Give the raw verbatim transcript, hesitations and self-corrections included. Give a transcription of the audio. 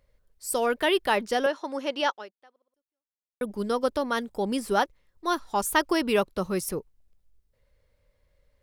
চৰকাৰী কাৰ্যালয়সমূহে দিয়া অত্যাৱশ্যকীয় সেৱাৰ গুণগত মান কমি যোৱাত মই সঁচাকৈয়ে বিৰক্ত হৈছোঁ।